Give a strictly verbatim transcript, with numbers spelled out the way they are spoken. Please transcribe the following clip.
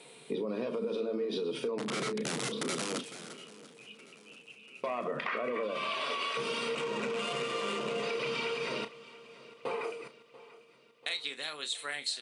He's won a half a dozen Emmys as a film critic. Barber, right over there. Thank you. That was Frank